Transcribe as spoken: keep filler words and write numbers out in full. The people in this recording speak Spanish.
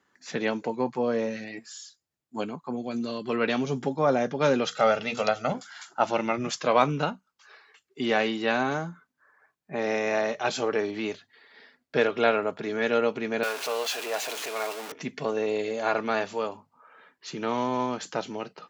Sería un poco, pues, bueno, como cuando volveríamos un poco a la época de los cavernícolas, ¿no? A formar nuestra banda y ahí ya eh, a sobrevivir. Pero claro, lo primero, lo primero de todo sería hacerte con algún tipo de arma de fuego. Si no, estás muerto.